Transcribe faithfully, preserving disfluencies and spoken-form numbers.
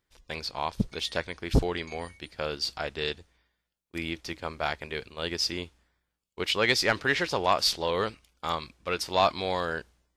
things off. There's technically forty more because I did leave to come back and do it in Legacy, which Legacy, I'm pretty sure it's a lot slower, um, but it's a lot more